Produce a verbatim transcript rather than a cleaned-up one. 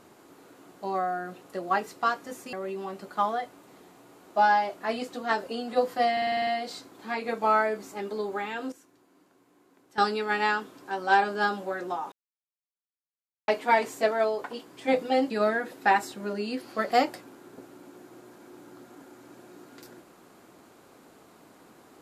or the white spot disease, whatever you want to call it. But I used to have angelfish, tiger barbs, and blue rams. I'm telling you right now, a lot of them were lost. I tried several ick treatments, pure fast relief for ick.